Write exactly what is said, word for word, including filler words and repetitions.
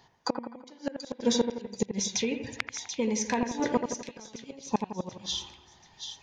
Como muchos de los otros hoteles del Strip, el Excalibur es accesible para vuelos.